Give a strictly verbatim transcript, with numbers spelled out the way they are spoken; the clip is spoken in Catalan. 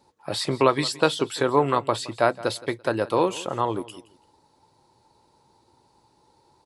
A simple vista s'observa una opacitat d'aspecte lletós en el líquid.